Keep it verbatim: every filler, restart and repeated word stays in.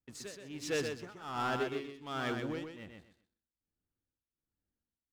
It's, he says, God is my witness.